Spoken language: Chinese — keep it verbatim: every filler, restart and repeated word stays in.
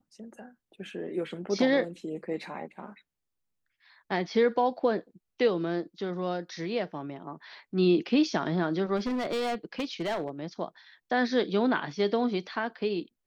现在就是有什么不懂的问题可以查一查。哎，其实包括对我们就是说职业方面啊，你可以想一想，就是说现在 A I 可以取代我没错，但是有哪些东西它可以